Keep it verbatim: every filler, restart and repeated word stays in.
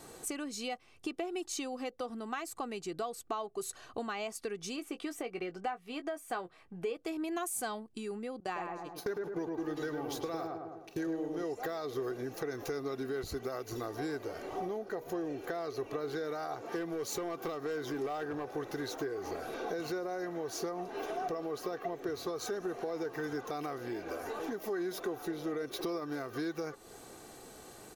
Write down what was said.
Cirurgia que permitiu o retorno mais comedido aos palcos. O maestro disse que o segredo da vida são determinação e humildade. Sempre procuro demonstrar que o meu caso, enfrentando adversidades na vida, nunca foi um caso para gerar emoção através de lágrima por tristeza. É gerar emoção para mostrar que uma pessoa sempre pode acreditar na vida. E foi isso que eu fiz durante toda a minha vida.